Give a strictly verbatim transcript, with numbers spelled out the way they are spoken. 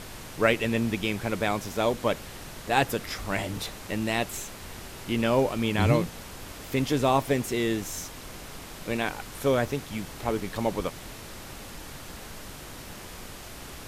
right? And then the game kind of balances out, but that's a trend. And that's, you know, I mean, mm-hmm. I don't, Finch's offense is, I mean, I, Phil, I think you probably could come up with a